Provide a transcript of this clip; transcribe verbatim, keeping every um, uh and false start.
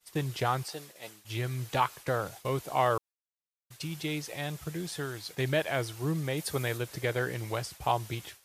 Justin Johnson and Jim Doctor. Both are D Js and producers. They met as roommates when they lived together in West Palm Beach,